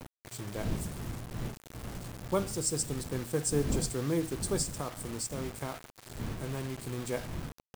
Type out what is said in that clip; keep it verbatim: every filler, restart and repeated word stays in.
in depth. Once the system's been fitted, just remove the twist tab from the stone cap and then you can inject